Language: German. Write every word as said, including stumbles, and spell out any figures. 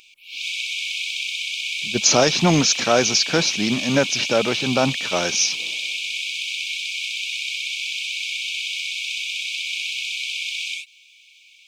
Die Bezeichnung des Kreises Köslin ändert sich dadurch in Landkreis.